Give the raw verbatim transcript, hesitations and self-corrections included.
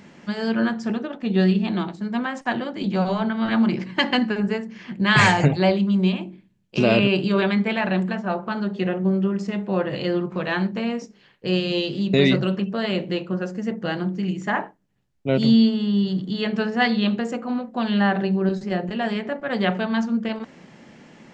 No me dio duro en absoluto porque yo dije, no, es un tema de salud y yo no me voy a morir. Entonces, nada, la eliminé Claro. eh, y obviamente la he reemplazado cuando quiero algún dulce por edulcorantes eh, y Qué pues bien, otro tipo de, de cosas que se puedan utilizar. claro. Y, y entonces allí empecé como con la rigurosidad de la dieta, pero ya fue más un tema